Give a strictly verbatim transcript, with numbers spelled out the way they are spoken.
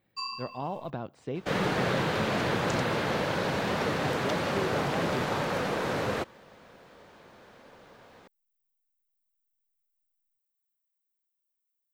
They're all about safety.